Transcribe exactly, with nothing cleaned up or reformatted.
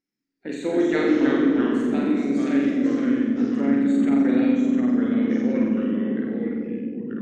I saw a young man standing inside the garden and trying to stumble out.